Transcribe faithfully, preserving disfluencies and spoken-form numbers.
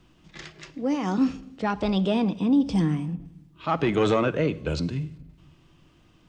Well, drop in again anytime. Hoppy goes on at eight, doesn't he?